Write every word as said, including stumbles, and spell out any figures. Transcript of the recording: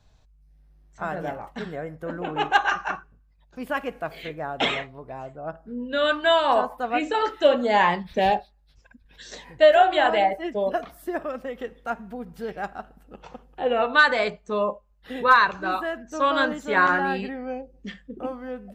Ah, Sempre da là. quindi ha vinto lui. Mi sa che t'ha fregato l'avvocato. eh. Non C'ha ho sta risolto niente, però mi ha detto, sensazione che t'ha buggerato. allora, mi ha detto, Mi guarda, sento sono male, c'ho le anziani. lacrime. Oh mio Dio.